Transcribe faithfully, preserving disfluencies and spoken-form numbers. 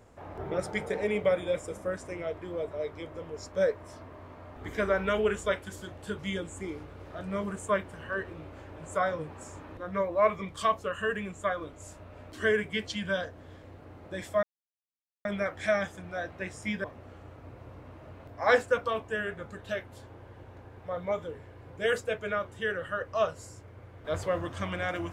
When I speak to anybody, that's the first thing I do. I, I give them respect. Because I know what it's like to, to be unseen. I know what it's like to hurt in, in silence. And I know a lot of them cops are hurting in silence. Pray to get you that they find that path and that they see that. I step out there to protect my mother. They're stepping out here to hurt us. That's why we're coming at it with